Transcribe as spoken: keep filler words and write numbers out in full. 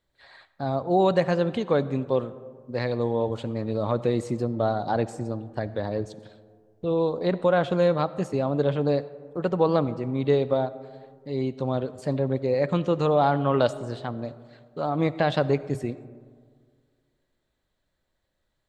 আহ, ও দেখা যাবে কি কয়েকদিন পর দেখা গেল ও অবসর নিয়ে নিল, হয়তো এই সিজন বা আরেক সিজন থাকবে হাইয়েস্ট। তো এরপরে আসলে ভাবতেছি আমাদের আসলে, ওটা তো বললামই যে মিডে বা এই তোমার সেন্টার ব্যাকে এখন তো ধরো আর্নল্ড আসতেছে সামনে। তো আমি একটা আশা দেখতেছি।